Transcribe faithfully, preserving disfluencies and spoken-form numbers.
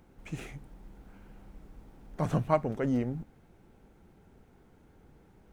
พี่ตอนสัมภาษณ์ผมก็ยิ้ม